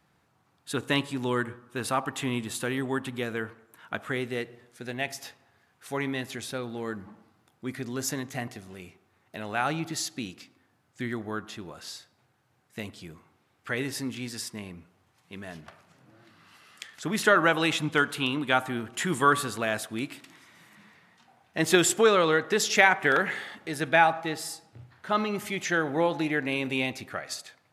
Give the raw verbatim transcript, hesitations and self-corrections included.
So thank you, Lord, for this opportunity to study your word together. I pray that for the next forty minutes or so, Lord, we could listen attentively and allow you to speak through your word to us. Thank you. Pray this in Jesus' name. Amen. So we started Revelation thirteen. We got through two verses last week. And so, spoiler alert, this chapter is about this coming future world leader named the Antichrist.